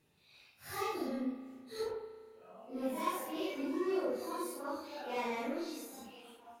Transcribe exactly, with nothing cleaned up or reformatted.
Traite de tous les aspects liés au transport et à la logistique.